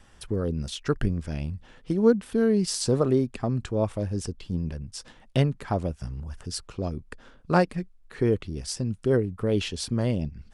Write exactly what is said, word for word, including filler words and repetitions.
were in the stripping vein, he would very civilly come to offer his attendance, and cover them with his cloak, like a courteous and very gracious man.